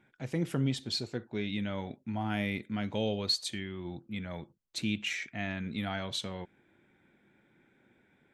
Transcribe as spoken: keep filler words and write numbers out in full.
I think for me specifically, you know, my my goal was to, you know, teach and, you know, I also